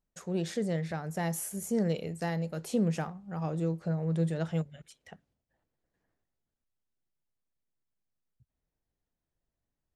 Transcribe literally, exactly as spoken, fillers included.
处理事件上，在私信里，在那个 team 上，然后就可能我就觉得很有问题。他